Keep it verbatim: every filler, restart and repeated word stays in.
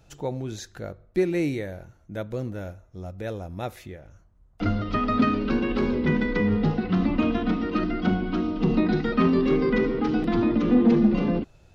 com a música Peleia, da banda La Bella Mafia.